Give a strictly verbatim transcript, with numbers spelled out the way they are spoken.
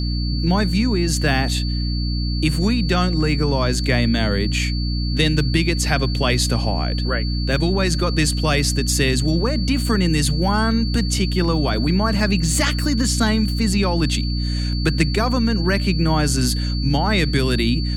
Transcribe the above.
My view is that if we don't legalise gay marriage, then the bigots have a place to hide. Right. They've always got this place that says, well, we're different in this one particular way. We might have exactly the same physiology, but the government recognises my ability